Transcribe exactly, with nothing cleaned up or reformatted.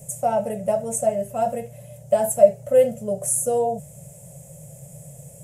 fabric, double-sided fabric. That's why print looks so